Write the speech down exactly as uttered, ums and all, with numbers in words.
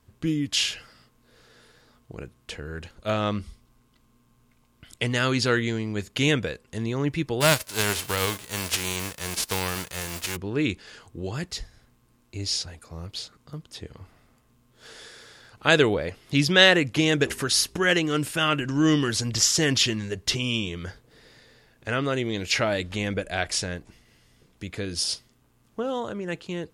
Beach. What a turd. Um, and now he's arguing with Gambit. And the only people left, there's Rogue and Jean and Storm and Jubilee. What is Cyclops up to? Either way, he's mad at Gambit for spreading unfounded rumors and dissension in the team. And I'm not even going to try a Gambit accent because, well, I mean, I can't